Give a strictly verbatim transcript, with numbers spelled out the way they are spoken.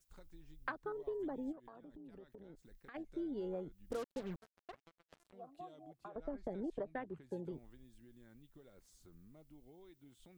Accounting మరియు auditing గ్రూపును ICAI ప్రోత్సహించి అవకాశాన్ని ప్రసాదిస్తుంది.